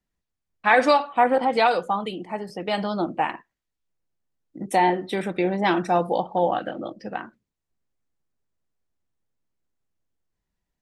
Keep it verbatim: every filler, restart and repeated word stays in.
还是说还是说他只要有房顶，他就随便都能办？咱就是说，比如说像招博后啊等等，对吧？